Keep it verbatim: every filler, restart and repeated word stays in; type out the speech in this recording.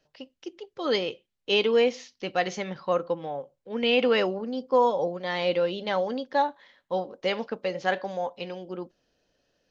¿Qué, qué tipo de héroes te parece mejor? ¿Como un héroe único o una heroína única? ¿O tenemos que pensar como en un grupo